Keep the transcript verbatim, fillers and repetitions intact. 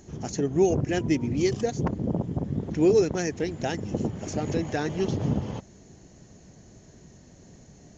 hacer un nuevo plan de viviendas luego de más de treinta años. Pasaron treinta años